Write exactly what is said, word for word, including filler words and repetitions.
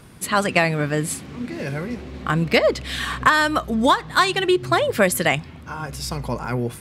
How's it going, Rivers? I'm good. How are you? I'm good. Um, what are you going to be playing for us today? Uh, it's a song called I Will